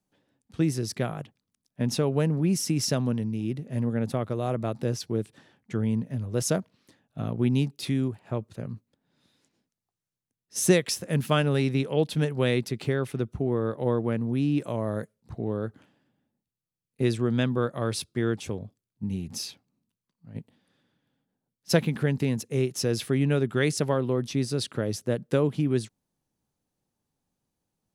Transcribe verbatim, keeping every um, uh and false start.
pleases God. And so when we see someone in need, and we're going to talk a lot about this with Doreen and Alyssa, uh, we need to help them. Sixth, and finally, the ultimate way to care for the poor, or when we are poor, is remember our spiritual needs, right? Second Corinthians eight says, "For you know the grace of our Lord Jesus Christ, that though he was